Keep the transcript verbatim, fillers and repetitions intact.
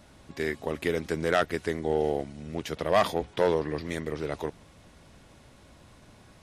Cualquiera entenderá que tengo mucho trabajo, todos los miembros de la corporación